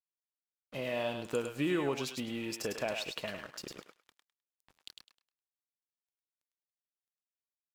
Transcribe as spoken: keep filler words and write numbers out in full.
and the view will just be used to attach the camera to.